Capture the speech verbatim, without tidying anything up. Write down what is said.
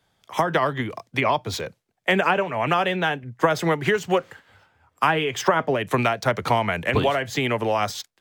hard to argue the opposite. And I don't know. I'm not in that dressing room. Here's what I extrapolate from that type of comment and Please. What I've seen over the last